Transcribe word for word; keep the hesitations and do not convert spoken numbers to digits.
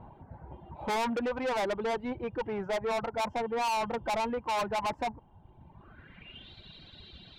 Home delivery available है जी। एक pizza भी ऑर्डर कर सकते हैं। ऑर्डर करने लिए कॉल या व्हाट्सएप